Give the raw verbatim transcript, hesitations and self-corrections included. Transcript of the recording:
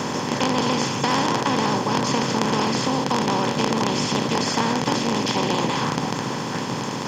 En el estado Aragua se fundó en su honor el municipio Santos Michelena.